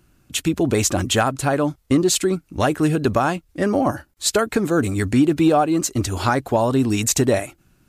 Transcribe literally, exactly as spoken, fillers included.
People based on job title, industry, likelihood to buy, and more. Start converting your B two B audience into high-quality leads today.